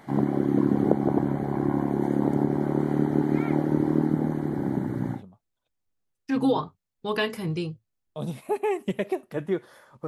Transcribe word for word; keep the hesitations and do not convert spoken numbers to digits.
吃过，我敢肯定。哦，你你还敢肯定？